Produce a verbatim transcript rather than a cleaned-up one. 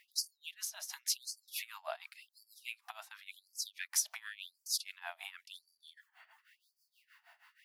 you just in a sense feel like, I think both of you have experienced, you know, A M D